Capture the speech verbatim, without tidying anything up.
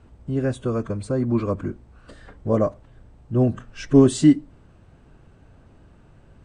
il restera comme ça, il bougera plus. Voilà. Donc, je peux aussi